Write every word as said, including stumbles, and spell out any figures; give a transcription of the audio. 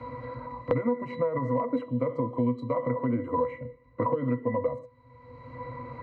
Ринок починає розвиватись, коли туди приходять гроші, приходять рекламодавці.